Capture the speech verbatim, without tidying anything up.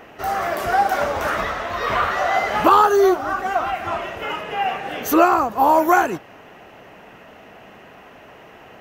Body! Slam already!